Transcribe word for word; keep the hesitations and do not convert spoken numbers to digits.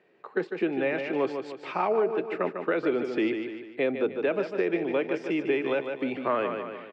Christian nationalists powered the Trump presidency and the devastating legacy they left behind.